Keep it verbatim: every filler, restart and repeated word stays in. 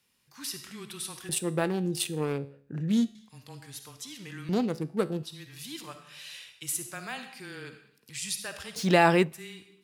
Du coup, c'est plus auto-centré sur le ballon ni sur euh, lui en tant que sportif, mais le monde d'un seul coup a continué de vivre. Et c'est pas mal que juste après qu'il a arrêté